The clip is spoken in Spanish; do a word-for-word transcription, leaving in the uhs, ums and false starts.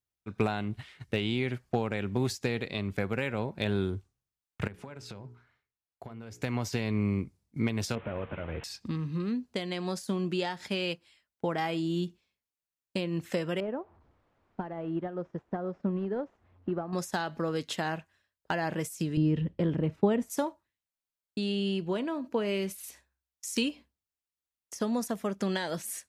el plan de ir por el booster en febrero, el refuerzo, cuando estemos en Minnesota otra vez. Uh-huh. Tenemos un viaje por ahí en febrero para ir a los Estados Unidos y vamos a aprovechar para recibir el refuerzo. Y bueno, pues sí, somos afortunados.